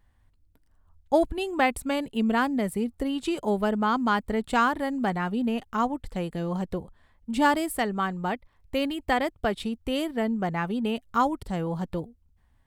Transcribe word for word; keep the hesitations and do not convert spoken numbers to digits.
Opening batsman Imran Nazeer ત્રીજી ઓવરમાં માત્ર ચાર રન બનાવીને આઉટ થઈ ગયો હતો, જ્યારે સલમાન બટ્ટ તેની તરત પછી તેર રન બનાવીને આઉટ થયો હતો.